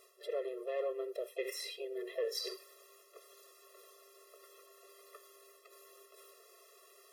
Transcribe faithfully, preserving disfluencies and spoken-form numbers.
natural environment affects human health.